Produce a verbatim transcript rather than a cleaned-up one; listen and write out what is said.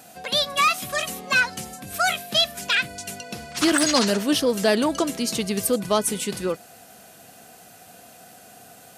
Принес фурснал, фурфифта. Первый номер вышел в далеком тысяча девятьсот двадцать четвёртом.